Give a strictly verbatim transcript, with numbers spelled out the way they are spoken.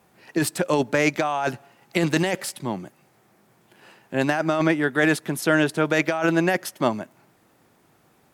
is to obey God in the next moment. And in that moment, your greatest concern is to obey God in the next moment.